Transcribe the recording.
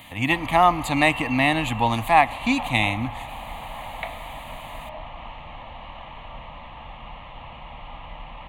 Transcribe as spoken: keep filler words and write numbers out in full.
He didn't come to make it manageable. In fact, he came